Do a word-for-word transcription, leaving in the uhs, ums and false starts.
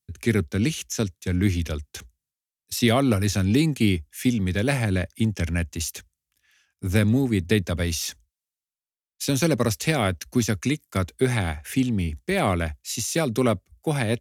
et kirjuta lihtsalt ja lühidalt. Siia alla lisan lingi filmide lehele internetist. The Movie Database. See on sellepärast hea, et kui sa klikkad ühe filmi peale, siis seal tuleb kohe ette